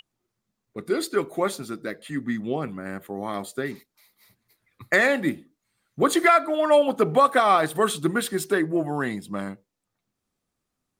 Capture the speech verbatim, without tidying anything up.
But there's still questions at that Q B one, man, for Ohio State. Andy, what you got going on with the Buckeyes versus the Michigan State Wolverines, man?